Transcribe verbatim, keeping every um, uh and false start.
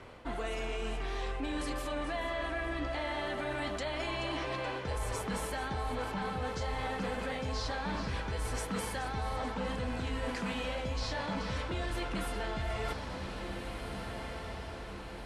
Music forever and every day. This is the sound of our generation. This is the sound with a new creation. Music is life.